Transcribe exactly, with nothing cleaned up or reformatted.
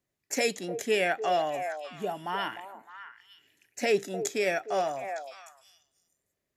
taking care of your mind, taking care of